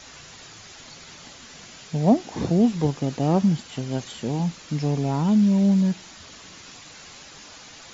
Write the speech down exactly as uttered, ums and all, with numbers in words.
Вонг Фу с благодарностью за все. Джулиани умер.